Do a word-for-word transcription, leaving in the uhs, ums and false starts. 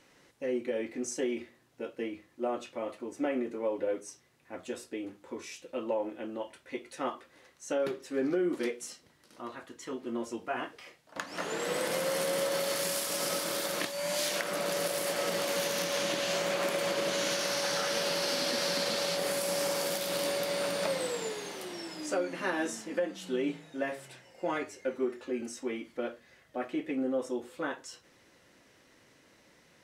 There you go, you can see that the larger particles, mainly the rolled oats, have just been pushed along and not picked up. So to remove it, I'll have to tilt the nozzle back. So it has eventually left quite a good clean sweep, but by keeping the nozzle flat